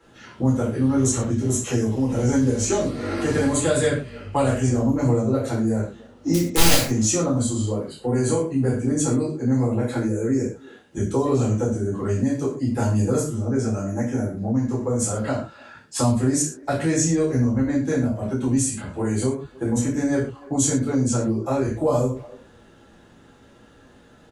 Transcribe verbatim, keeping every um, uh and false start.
Como tal, en uno de los capítulos quedó como tal esa inversión que tenemos que hacer para que sigamos mejorando la calidad y en la atención a nuestros usuarios. Por eso, invertir en salud es mejorar la calidad de vida de todos los habitantes del corregimiento y también de las personas de Salamina que en algún momento pueden estar acá. San Félix ha crecido enormemente en la parte turística, por eso tenemos que tener un centro de salud adecuado